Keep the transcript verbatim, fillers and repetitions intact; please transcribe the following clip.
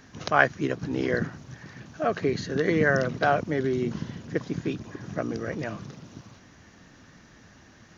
five feet up in the air. Okay, so they are about maybe fifty feet from me right now.